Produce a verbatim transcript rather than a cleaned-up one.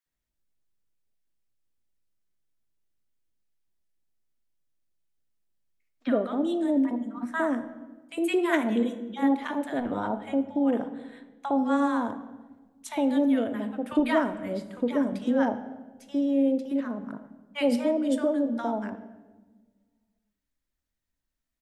เดี๋ยวก็มีเงินไปแล้วค่ะจริงๆงานอดิเรกเนี่ยถ้าเกิดว่าให้พูดอะต้องว่าใช้เงินเยอะนะแบบทุกอย่างเลยทุกอย่างที่แบบที่ที่ทำอะอย่างเช่นมีช่วงหนึ่งตองอะ